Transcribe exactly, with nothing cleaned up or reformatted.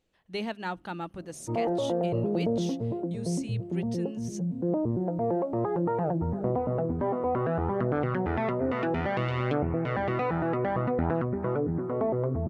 They have now come up with a sketch in which you see Britain's